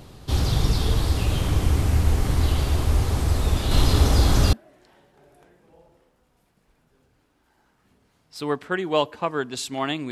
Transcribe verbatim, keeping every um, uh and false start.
So we're pretty well covered this morning.